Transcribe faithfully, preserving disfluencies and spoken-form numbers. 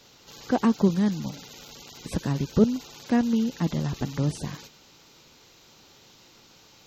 keagungan-Mu, sekalipun kami adalah pendosa.